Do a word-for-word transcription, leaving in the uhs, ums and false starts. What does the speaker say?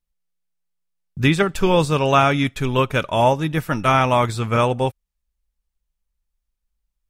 These are tools that allow you to look at all the different dialogues available.